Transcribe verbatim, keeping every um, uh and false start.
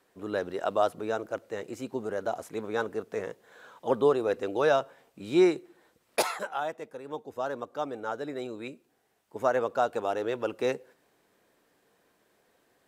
अब्दुल्लाह इब्न अब्बास बयान करते हैं, इसी को बुरैदा असली बयान करते हैं। और दो रिवायतें, गोया ये आयत करीमा कुफार मक्का में नाज़िल ही नहीं हुई कुफार मक्का के बारे में, बल्कि